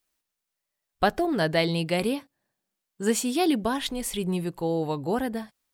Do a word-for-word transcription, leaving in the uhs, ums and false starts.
Потом на дальней горе засияли башни средневекового города